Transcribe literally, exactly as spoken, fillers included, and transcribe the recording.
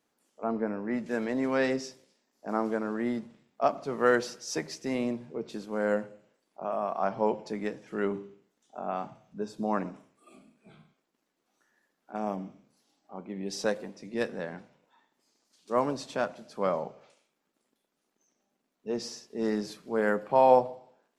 but I'm going to read them anyways, and I'm going to read up to verse sixteen, which is where uh, I hope to get through uh, this morning. Um, I'll give you a second to get there. Romans chapter twelve. This is where Paul